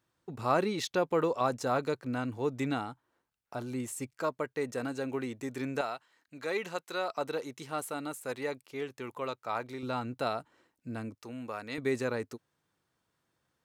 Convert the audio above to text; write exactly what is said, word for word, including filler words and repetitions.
ಭಾರಿ ಇಷ್ಟಪಡೋ ಆ ಜಾಗಕ್ ನಾನ್ ಹೋದ್ ದಿನ ಅಲ್ಲಿ ಸಿಕ್ಕಾಪಟ್ಟೆ ಜನಜಂಗುಳಿ ಇದ್ದಿದ್ರಿಂದ ಗೈಡ್ ಹತ್ರ ಅದ್ರ ಇತಿಹಾಸನ ಸರ್ಯಾಗ್ ಕೇಳ್ ತಿಳ್ಕೊಳಕ್ಕಾಗ್ಲಿಲ್ಲ ಅಂತ ನಂಗ್ ತುಂಬಾನೇ ಬೇಜಾರಾಯ್ತು.